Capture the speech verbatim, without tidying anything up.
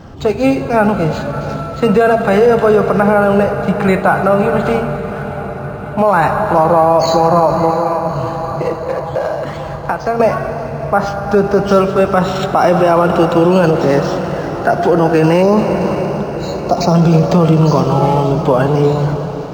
Saiki anu guys, sing diarep bae apa ya pernah nek digletakno iki mesti melek, loro, loro, loro. Kadang nek pas dodol kowe pas Pak E B awan turun anu guys, tak pokno kene tak sambil dolim kono mbokane.